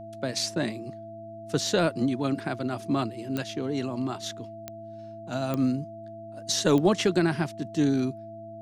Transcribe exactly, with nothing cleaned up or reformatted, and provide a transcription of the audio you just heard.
best thing. For certain, you won't have enough money unless you're Elon Musk. Um, so what you're going to have to do